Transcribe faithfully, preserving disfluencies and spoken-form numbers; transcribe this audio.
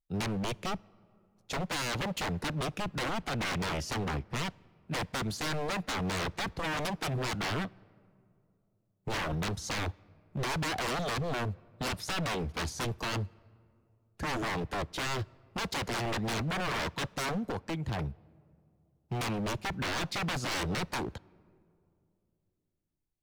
năm bí kíp. Chúng ta vẫn chuyển các bí kíp đó từ đời này sang đời khác để tìm xem những tảo nào tiếp thu những tinh hoa đó. Nhiều năm sau, đứa bé ấy lớn lên, lập gia đình và sinh con. Thừa hưởng từ cha, nó trở thành một nhà buôn lậu có tiếng của kinh thành. Năm bí kíp đó chưa bao giờ nó tự